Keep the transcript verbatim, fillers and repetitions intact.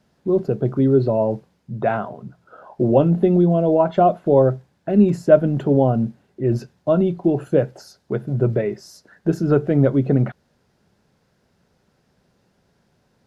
will typically resolve down. One thing we want to watch out for, any seven to one, is unequal fifths with the bass. This is a thing that we can encounter